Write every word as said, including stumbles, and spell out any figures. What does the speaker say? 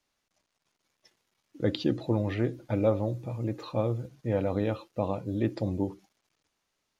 La quille est prolongée à l'avant par l'étrave et à l'arrière par l'étambot.